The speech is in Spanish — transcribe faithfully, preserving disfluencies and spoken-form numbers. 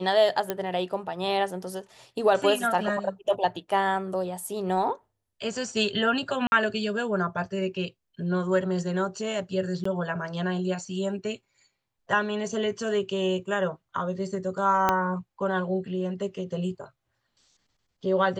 de- has de tener ahí compañeras, entonces igual Sí, puedes no, estar como un claro. ratito platicando y así, ¿no? Eso sí, lo único malo que yo veo, bueno, aparte de que no duermes de noche, pierdes luego la mañana del día siguiente, también es el hecho de que, claro, a veces te toca con algún cliente que te lica, que igual te